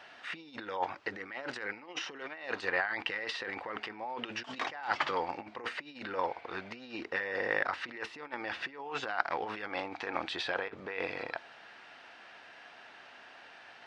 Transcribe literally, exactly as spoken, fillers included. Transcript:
filo ed emergere, non solo emergere, anche essere in qualche modo giudicato un profilo di eh, affiliazione mafiosa, ovviamente non ci sarebbe